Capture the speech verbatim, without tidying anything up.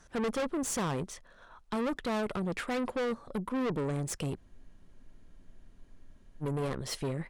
From its open sides, I looked out on a tranquil, agreeable landscape in the atmosphere.